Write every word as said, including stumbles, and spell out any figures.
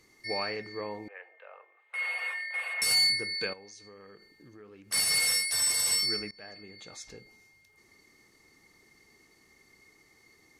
wired wrong, and um, the bells were really, really badly adjusted.